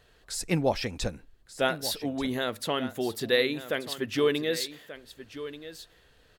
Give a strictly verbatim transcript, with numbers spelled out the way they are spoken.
in Washington. That's all we have time for today. Thanks for joining us.